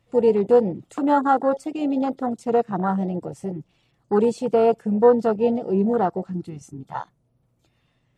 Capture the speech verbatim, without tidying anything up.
뿌리를 둔 투명하고 책임있는 통치를 강화하는 것은 우리 시대의 근본적인 의무라고 강조했습니다.